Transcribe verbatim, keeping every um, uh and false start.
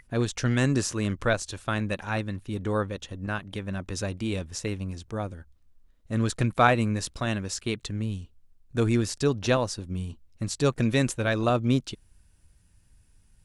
I was tremendously impressed to find that Ivan Fyodorovich had not given up his idea of saving his brother, and was confiding this plan of escape to me, though he was still jealous of me and still convinced that I loved Mitya.